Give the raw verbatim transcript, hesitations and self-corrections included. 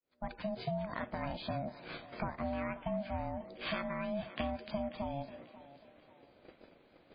With continued operations for American Drew, Hammering, and Kincaid.